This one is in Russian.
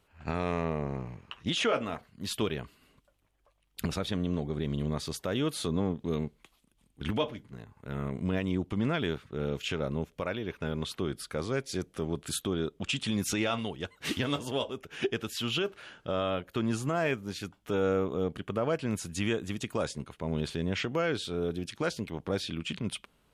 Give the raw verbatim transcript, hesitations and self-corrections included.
Еще одна история. Совсем немного времени у нас остается, но любопытная. Мы о ней упоминали вчера, но в параллелях, наверное, стоит сказать. Это вот история «Учительница и оно». Я, я назвал это, этот сюжет. Кто не знает, значит, преподавательница девятиклассников, по-моему, если я не ошибаюсь, девятиклассники попросили учительницу